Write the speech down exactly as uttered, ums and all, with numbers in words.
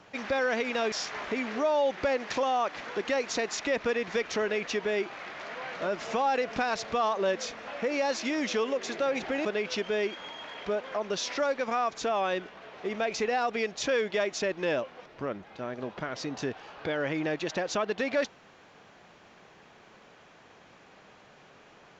Berahino, he rolled Ben Clark, the Gateshead skipper, did Victor Anichebe, and fired it past Bartlett. He, as usual, looks as though he's been in Anichebe, but on the stroke of half-time, he makes it Albion two, Gateshead nil. Brun, diagonal pass into Berahino just outside the D goes.